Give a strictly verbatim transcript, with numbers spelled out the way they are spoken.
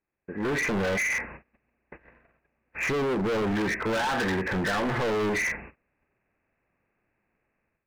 loosen this. Here we'll use gravity to come down the hose